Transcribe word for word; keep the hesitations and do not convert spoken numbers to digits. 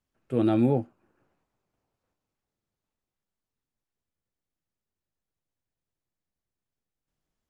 Ton amour.